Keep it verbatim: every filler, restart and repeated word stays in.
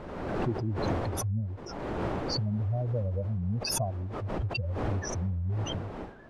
tutti i tradizionellt. Så om det här bara var ännu ett fall av prekär bristande lösning.